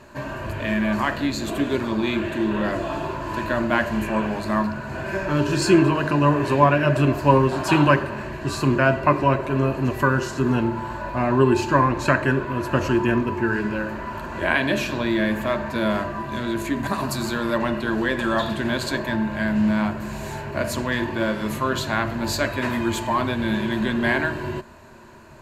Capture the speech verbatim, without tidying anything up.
And uh, Hockey East is too good of a league to uh, to come back from four goals down. Uh, it just seems like a, there was a lot of ebbs and flows. It seemed like just some bad puck luck in the in the first, and then uh, really strong second, especially at the end of the period there. Yeah, initially I thought uh, there was a few bounces there that went their way. They were opportunistic, and and uh, that's the way the, the first half. In the second, we responded in, in a good manner.